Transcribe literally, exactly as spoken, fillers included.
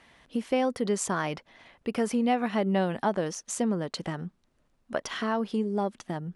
He failed to decide because he never had known others similar to them. But how he loved them.